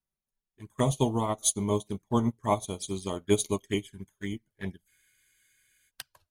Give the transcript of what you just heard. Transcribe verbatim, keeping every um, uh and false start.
In crustal rocks, the most important processes are dislocation creep and diffusion.